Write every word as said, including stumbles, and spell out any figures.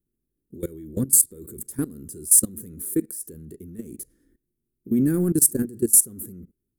Where we once spoke of talent as something fixed and innate, we now understand it as something